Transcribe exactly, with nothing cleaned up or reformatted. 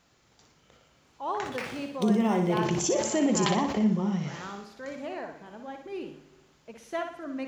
Генеральная репетиция на девятое мая.